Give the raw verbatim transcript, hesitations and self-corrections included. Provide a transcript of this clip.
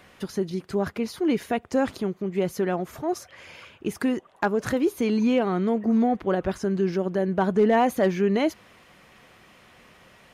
sur cette victoire. Quels sont les facteurs qui ont conduit à cela en France? Est-ce que, à votre avis, c'est lié à un engouement pour la personne de Jordan Bardella, sa jeunesse?